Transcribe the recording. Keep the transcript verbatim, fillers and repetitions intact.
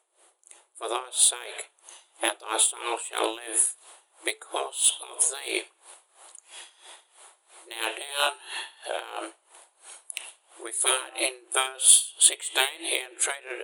for thy sake, and thy soul shall live because of thee. Now down, um, we find in verse sixteen, he entreated